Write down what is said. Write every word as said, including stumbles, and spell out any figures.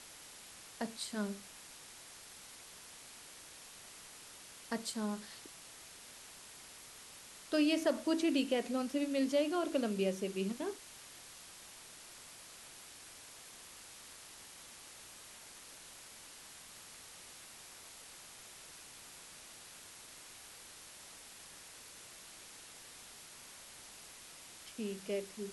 अच्छा। अच्छा, तो ये सब कुछ ही डिकैथलॉन से भी मिल जाएगा और कोलंबिया से भी, है ना? ठीक है, ठीक।